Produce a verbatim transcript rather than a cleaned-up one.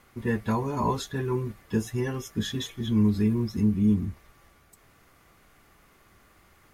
und der Dauerausstellung des Heeresgeschichtlichen Museums in Wien.